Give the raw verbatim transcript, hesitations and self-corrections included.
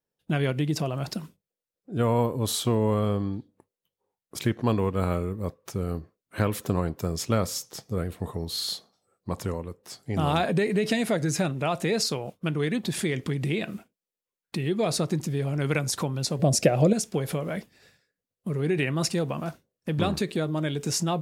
när vi har digitala möten. Ja, och så um, slipper man då det här att uh, hälften har inte ens läst det där informationsmaterialet innan. Nej, det, det kan ju faktiskt hända att det är så, men då är det inte fel på idén. Det är ju bara så att inte vi har en överenskommelse att man ska ha läst på i förväg. Och då är det det man ska jobba med. Ibland mm. tycker jag att man är lite snabb